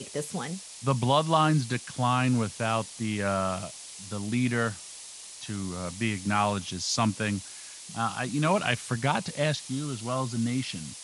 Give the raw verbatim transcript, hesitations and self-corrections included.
this one. The bloodlines decline without the uh, the leader to uh, be acknowledged as something. Uh, I, you know what? I forgot to ask you, as well as the nation,